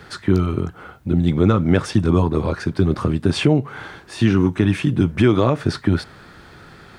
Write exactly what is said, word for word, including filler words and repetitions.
Parce que, Dominique Bonnat, merci d'abord d'avoir accepté notre invitation. Si je vous qualifie de biographe, est-ce que